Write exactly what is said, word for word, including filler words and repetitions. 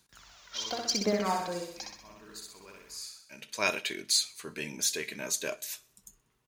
Что тебе радует? And platitudes for being mistaken as depth.